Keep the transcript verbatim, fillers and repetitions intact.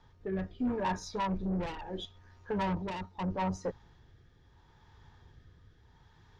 de l'accumulation du nuage que l'on voit pendant cette